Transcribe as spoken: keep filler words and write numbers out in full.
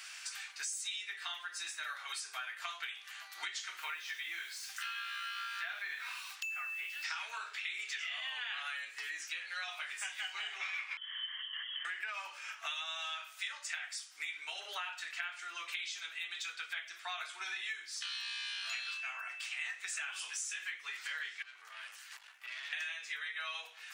to see the conferences that are hosted by the company. Which component should be used? Devin. Power Pages? Power Pages. Yeah. Oh, Ryan, it is getting rough. I can see you wiggling. Here we go. Uh, field techs need mobile app to capture a location of image of defective products. What do they use? Canvas Power App. Canvas app specifically. Very good, Ryan. And here we go.